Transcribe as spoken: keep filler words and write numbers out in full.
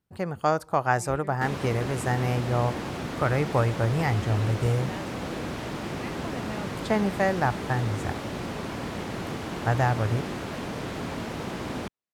که میخواد کاغذها رو به هم گره بزنه یا کارهای بایگانی انجام بده؟ جنیفر لبخند میزد و درباره